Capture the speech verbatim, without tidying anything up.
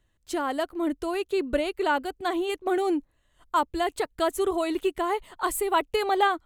चालक म्हणतोय की ब्रेक लागत नाहीयेत म्हणून. आपला चक्काचूर होईल की काय असे वाटतेय मला.